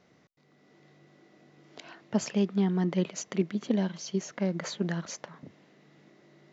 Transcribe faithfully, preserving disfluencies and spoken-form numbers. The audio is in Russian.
последняя модель истребителя российское государство